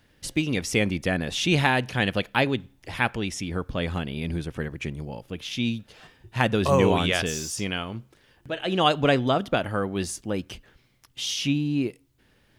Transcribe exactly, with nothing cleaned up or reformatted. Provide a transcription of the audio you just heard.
Speaking of Sandy Dennis, she had kind of like, I would happily see her play Honey in Who's Afraid of Virginia Woolf. Like she had those oh, nuances, yes. you know. But you know what I loved about her was like she